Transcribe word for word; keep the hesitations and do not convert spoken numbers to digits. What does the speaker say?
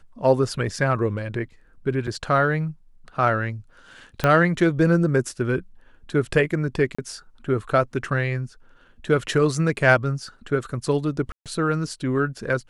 All this may sound romantic, but it is tiring, tiring, tiring to have been in the midst of it, to have taken the tickets, to have cut the trains, to have chosen the cabins, to have consulted the purser and the stewards as